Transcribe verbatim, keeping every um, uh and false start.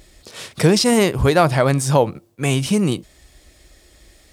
可是现在回到台湾之后，每天你